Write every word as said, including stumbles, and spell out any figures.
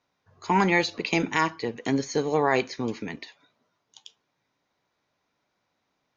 Conyers became active in the civil rights movement.